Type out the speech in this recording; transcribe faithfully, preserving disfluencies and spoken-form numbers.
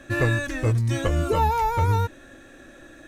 bum, bum, bum, bum.